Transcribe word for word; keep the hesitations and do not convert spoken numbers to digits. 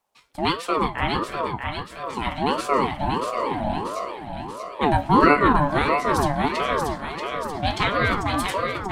to make sure that I make sure that I make sure that I make sure that I make sure that and the water and the water is to run, to run, to run, to run, to run, to run,